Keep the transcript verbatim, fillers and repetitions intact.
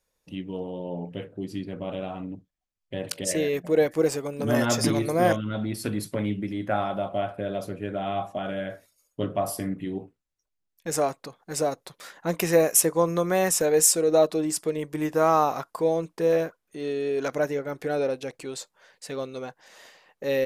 tipo per cui si separeranno, perché Sì, pure, pure secondo non me, ha cioè secondo visto, me non ha visto disponibilità da parte della società a fare quel passo in più. esatto, esatto. Anche se secondo me se avessero dato disponibilità a Conte, eh, la pratica campionato era già chiusa, secondo me.